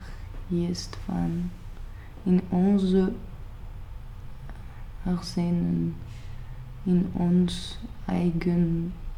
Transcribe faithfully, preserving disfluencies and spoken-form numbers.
jest van in onze hersenen, in ons eigen